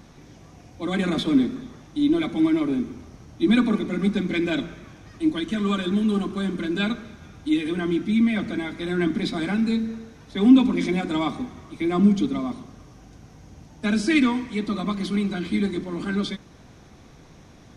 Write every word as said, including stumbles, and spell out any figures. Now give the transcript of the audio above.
Por varias razones, y no las pongo en orden. Primero porque permite emprender. En cualquier lugar del mundo uno puede emprender, y desde una MIPYME hasta generar una empresa grande. Segundo, porque genera trabajo, y genera mucho trabajo. Tercero, y esto capaz que es un intangible que por lo general no se